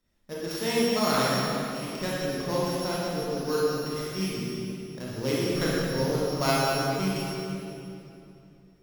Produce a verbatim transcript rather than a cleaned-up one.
At the same time, she kept in close touch with the work of Stevie as lady principal and classroom teacher.